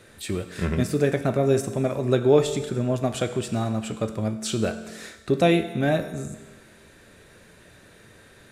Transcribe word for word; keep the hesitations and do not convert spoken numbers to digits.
siły. Mhm. Więc tutaj tak naprawdę jest to pomiar odległości, który można przekuć na na przykład pomiar trzy D. Tutaj my